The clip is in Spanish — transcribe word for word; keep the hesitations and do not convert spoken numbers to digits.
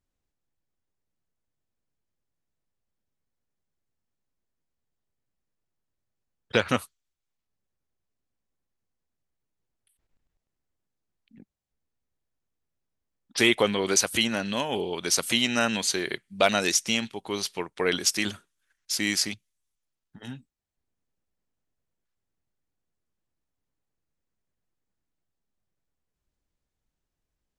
Claro. Sí, cuando desafinan, ¿no? O desafinan, o se van a destiempo, cosas por, por el estilo. Sí, sí. Ujú.